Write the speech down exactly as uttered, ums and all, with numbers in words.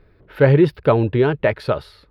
فہرست کاؤنٹیاں ٹیکساس